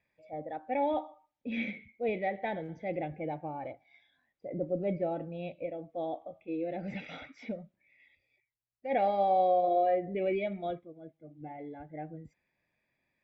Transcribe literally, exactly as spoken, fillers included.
eccetera. Però poi in realtà non c'è granché da fare. Cioè, dopo due giorni ero un po' ok, ora cosa faccio? Però eh, devo dire è molto molto bella, te la consiglio.